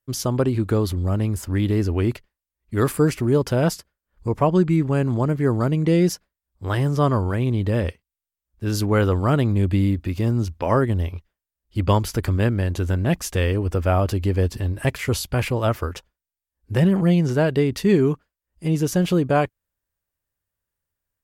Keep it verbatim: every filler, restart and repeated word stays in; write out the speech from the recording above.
from somebody who goes running three days a week, your first real test will probably be when one of your running days lands on a rainy day. This is where the running newbie begins bargaining. He bumps the commitment to the next day with a vow to give it an extra special effort. Then it rains that day too, and he's essentially back